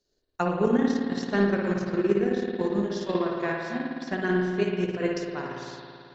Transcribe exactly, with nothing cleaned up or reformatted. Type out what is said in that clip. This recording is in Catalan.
Algunes estan reconstruïdes o d'una sola casa se n'han fet diferents parts.